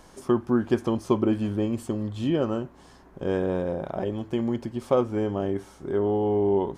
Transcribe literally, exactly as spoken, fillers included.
Se for por questão de sobrevivência um dia, né? É, aí não tem muito o que fazer, mas eu